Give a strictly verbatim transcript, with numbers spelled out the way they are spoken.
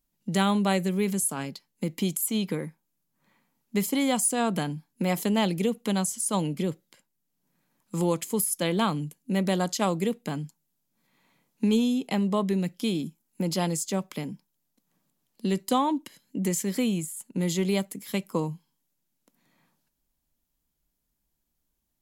Down by the Riverside med Pete Seeger. Befria Södern med F N L-gruppernas sånggrupp. Vårt fosterland med Bella Ciao-gruppen. Me and Bobby McGee med Janis Joplin. Le Temple des Cerises med Juliette Gréco.